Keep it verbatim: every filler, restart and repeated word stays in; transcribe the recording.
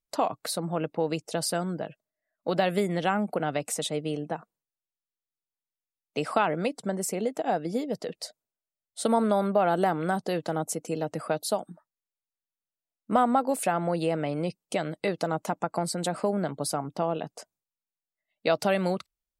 tak som håller på att vittra sönder och där vinrankorna växer sig vilda. Det är charmigt, men det ser lite övergivet ut. Som om någon bara lämnat utan att se till att det sköts om. Mamma går fram och ger mig nyckeln utan att tappa koncentrationen på samtalet. Jag tar emot